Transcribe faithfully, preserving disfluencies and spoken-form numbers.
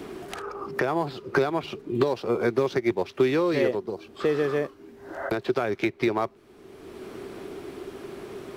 Quedamos, quedamos dos, eh, dos equipos, tú y yo sí. y otros dos. Sí, sí, sí. Me ha chutado el kit, tío, me ha